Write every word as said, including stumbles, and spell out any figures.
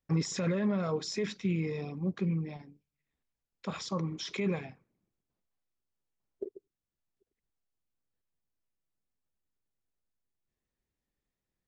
يعني السلامة أو السيفتي ممكن يعني تحصل مشكلة يعني.